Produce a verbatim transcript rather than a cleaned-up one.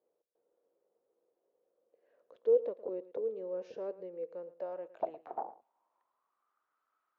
кто такой туни лошадными кантары клип